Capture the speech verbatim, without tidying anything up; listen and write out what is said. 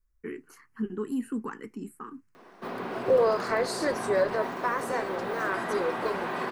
很多艺术馆的地方。我还是觉得巴塞罗那会有更